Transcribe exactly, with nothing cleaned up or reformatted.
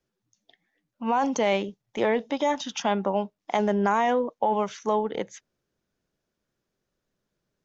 One day, the earth began to tremble, and the Nile overflowed its